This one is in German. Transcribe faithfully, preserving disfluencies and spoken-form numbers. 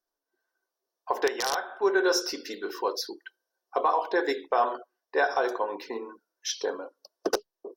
Auf der Jagd wurde das Tipi bevorzugt, aber auch der Wigwam der Algonkin-Stämme.